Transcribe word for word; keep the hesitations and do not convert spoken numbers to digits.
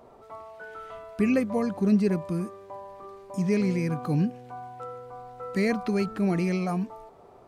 பிள்ளை போல் குறிஞ்சிருப்பு இதழில் இருக்கும் பெயர் துவைக்கும் அடியெல்லாம்